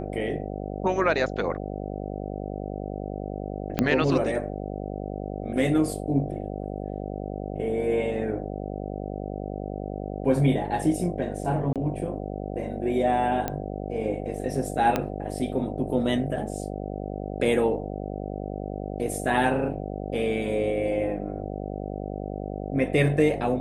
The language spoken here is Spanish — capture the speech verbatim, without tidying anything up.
Ok. ¿Cómo lo harías peor? Menos ¿Cómo lo útil. haría menos útil? Eh, pues mira, así sin pensarlo mucho, tendría, eh, es, es estar así como tú comentas, pero estar, eh, meterte a un